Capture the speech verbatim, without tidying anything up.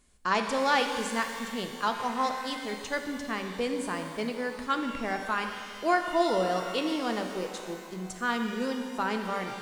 Ide-Delight does not contain alcohol, ether, turpentine, benzine, vinegar, common paraffine, or coal oil, any one of which will in time ruin fine varnish.